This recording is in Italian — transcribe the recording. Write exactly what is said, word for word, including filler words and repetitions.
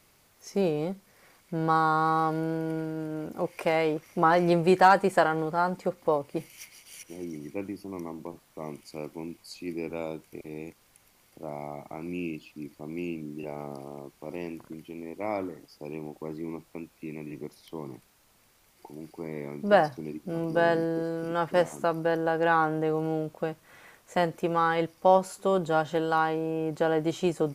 Sì? Ma mm, ok, ma gli invitati saranno tanti o pochi? E gli invitati sono abbastanza, considera che tra amici, famiglia, parenti in generale saremo quasi un'ottantina di persone. Comunque ho Beh, intenzione di un farlo bel- una abbastanza festa grande. bella grande comunque. Senti, ma il posto già ce l'hai, già l'hai deciso